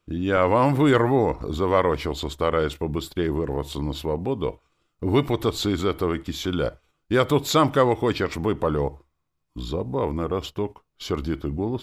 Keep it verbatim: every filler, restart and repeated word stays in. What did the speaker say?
«Я вам вырву!» — заворочился, стараясь побыстрее вырваться на свободу, выпутаться из этого киселя. «Я тут сам кого хочешь выпалю!» Забавный росток, сердитый голос